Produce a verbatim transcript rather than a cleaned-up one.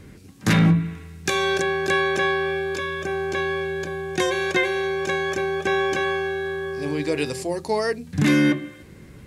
And then we go to the four chord.